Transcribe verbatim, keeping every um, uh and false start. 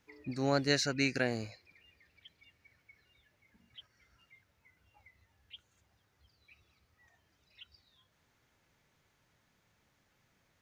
धुआं जैसा दिख रहे हैं।